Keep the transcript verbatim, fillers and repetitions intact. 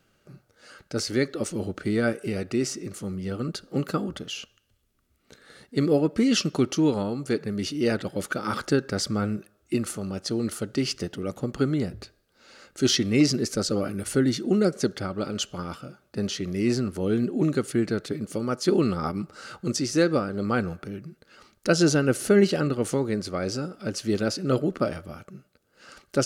Das wirkt auf Europäer eher desinformierend und chaotisch. Im europäischen Kulturraum wird nämlich eher darauf geachtet, dass man Informationen verdichtet oder komprimiert. Für Chinesen ist das aber eine völlig unakzeptable Ansprache, denn Chinesen wollen ungefilterte Informationen haben und sich selber eine Meinung bilden. Das ist eine völlig andere Vorgehensweise, als wir das in Europa erwarten. Das